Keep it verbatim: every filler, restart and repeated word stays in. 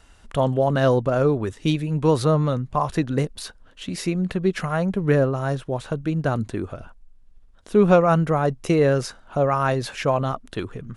On one elbow, with heaving bosom and parted lips, she seemed to be trying to realize what had been done to her. Through her undried tears, her eyes shone up to him.